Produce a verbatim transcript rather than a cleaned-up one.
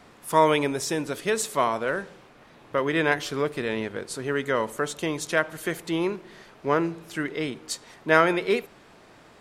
following in the sins of his father, but we didn't actually look at any of it. So here we go. First Kings chapter fifteen, one through eight. Now in the eighth